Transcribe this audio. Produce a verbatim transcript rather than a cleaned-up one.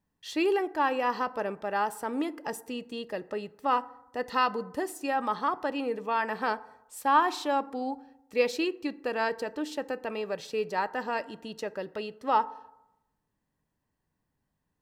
श्रीलङ्कायाः परम्परा सम्यक् अस्तीति कल्पयित्वा तथा बुद्धस्य महापरिनिर्वाणः सा.श.पू. त्र्यशीत्युत्तर चतुश्शत तमे वर्षे जातः इति च कल्पयित्वा